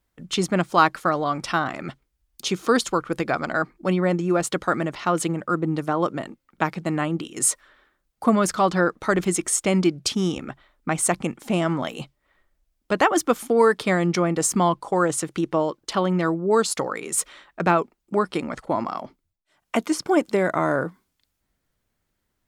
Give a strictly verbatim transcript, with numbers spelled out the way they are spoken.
she's been a flack for a long time. She first worked with the governor when he ran the U S Department of Housing and Urban Development back in the nineties. Cuomo's called her part of his extended team, my second family. But that was before Karen joined a small chorus of people telling their war stories about working with Cuomo. At this point, there are